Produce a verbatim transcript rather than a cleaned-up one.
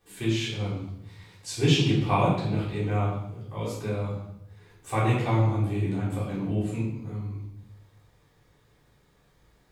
Fisch, ähm, zwischengeparkt. Nachdem er aus der Pfanne kam, haben wir ihn einfach in 'n Ofen, ähm